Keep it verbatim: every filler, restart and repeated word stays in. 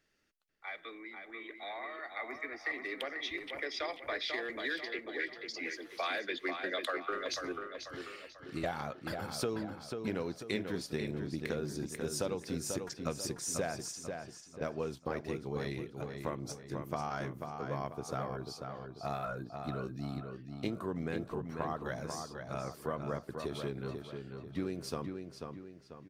I believe we are. I was going to say, Dave, why don't you kick us off by sharing your takeaway from season five as we bring up our first. Yeah, yeah. So, so you know, it's interesting because it's the subtleties of success. That was my takeaway from season five of Office Hours. Uh, you know, the incremental progress uh, from repetition of doing some